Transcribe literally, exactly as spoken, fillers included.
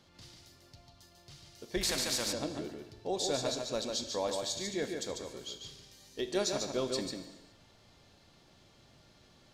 The P seventy-seven hundred also has a pleasant surprise for studio photographers. It does have a built-in